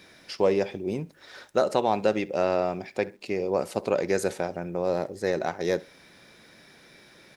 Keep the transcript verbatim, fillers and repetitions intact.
شوية حلوين. لا طبعا ده بيبقى محتاج وق- فترة اجازة فعلا اللي هو زي الاعياد.